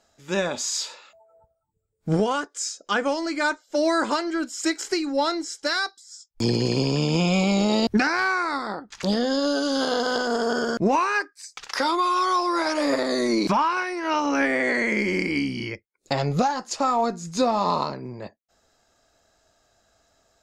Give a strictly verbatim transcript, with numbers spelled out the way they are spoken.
this. What? I've only got four hundred sixty-one steps? Nah! What? Come on already! Finally! And that's how it's done!